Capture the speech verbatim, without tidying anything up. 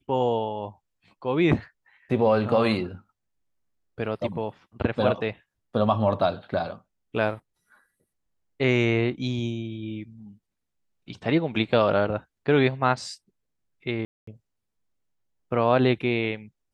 tipo COVID, Tipo el no, COVID, pero no, tipo re pero, fuerte, pero más mortal, claro. claro. Eh, y, y estaría complicado, la verdad. Creo que es más probable que